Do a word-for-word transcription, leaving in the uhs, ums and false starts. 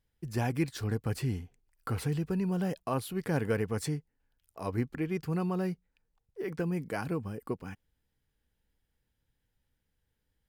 जागिर छोडेपछि कसैले पनि मलाई अस्वीकार गरेपछि अभिप्रेरित हुन मलाई एकदमै गाह्रो भएको पाएँ।